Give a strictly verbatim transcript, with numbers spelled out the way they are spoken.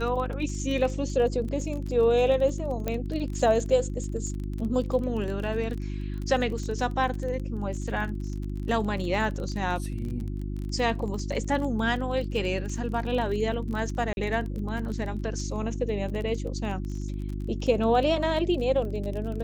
Y sí, la frustración que sintió él en ese momento, y sabes que es, es, que es muy conmovedora ver, o sea, me gustó esa parte de que muestran la humanidad, o sea, Sí, o sea, como está- es tan humano el querer salvarle la vida a los más, para él eran humanos, eran personas que tenían derecho, o sea, y que no valía nada el dinero, el dinero no